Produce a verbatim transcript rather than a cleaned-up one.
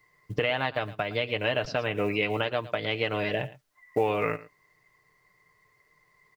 entré a la campaña que no era, o sea, me logué en una campaña que no era por,